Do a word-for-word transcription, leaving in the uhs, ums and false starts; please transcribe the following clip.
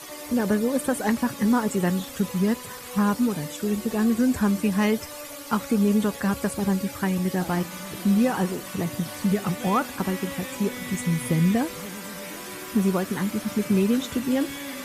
Ja, aber so ist das einfach immer, als sie dann studiert haben oder ins Studium gegangen sind, haben sie halt auch den Nebenjob gehabt, das war dann die freie Mitarbeit hier, also vielleicht nicht hier am Ort, aber jedenfalls hier in diesem Sender. Sie wollten eigentlich nicht mit Medien studieren,